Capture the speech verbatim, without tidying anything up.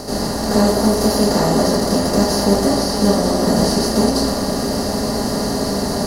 Cal quantificar les activitats fetes i el nombre d'assistents.